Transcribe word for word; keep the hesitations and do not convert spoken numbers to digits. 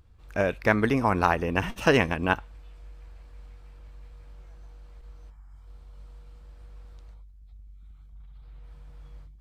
เอ่อ gambling ออนไลน์เลยนะถ้าอย่างนั้นนะ